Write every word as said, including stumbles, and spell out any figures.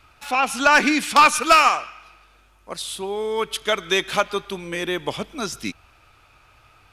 फासला ही फासला, और सोच कर देखा तो तुम मेरे बहुत नजदीक।